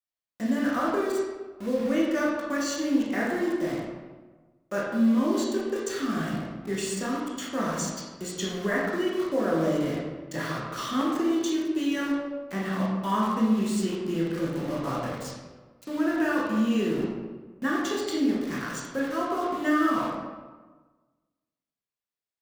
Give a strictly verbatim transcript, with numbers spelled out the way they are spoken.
And then others will wake up questioning everything. But most of the time, your self-trust is directly correlated to how confident you feel and how often you seek the approval of others. So what about you? Not just in your past, but how about now?